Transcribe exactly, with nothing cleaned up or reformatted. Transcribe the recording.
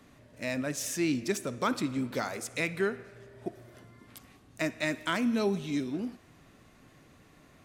And let's see, just a bunch of you guys. Edgar, who, and, and I know you.